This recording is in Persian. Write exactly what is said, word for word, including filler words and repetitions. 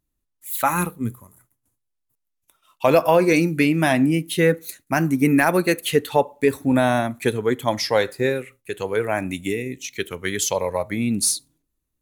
فرق میکنن. حالا آیا این به این معنیه که من دیگه نباید کتاب بخونم، کتابای تام شرایتر، کتابای رندی گیج، کتابای سارا رابینز؟